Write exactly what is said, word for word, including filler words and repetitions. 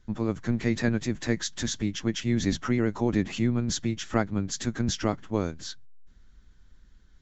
example of concatenative text-to-speech, which uses pre-recorded human speech fragments to construct words.